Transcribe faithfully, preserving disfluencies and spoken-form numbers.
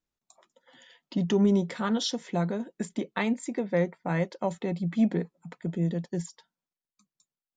Die dominikanische Flagge ist die einzige weltweit, auf der die Bibel abgebildet ist.